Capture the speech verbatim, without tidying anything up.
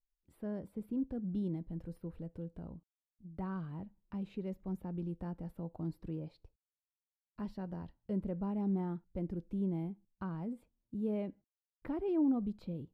să se simtă bine pentru sufletul tău, dar ai și responsabilitatea să o construiești. Așadar, întrebarea mea pentru tine azi e: care e un obicei